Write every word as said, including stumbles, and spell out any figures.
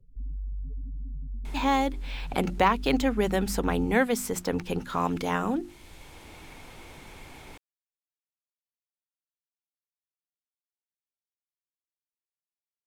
Head and back into rhythm so my nervous system can calm down.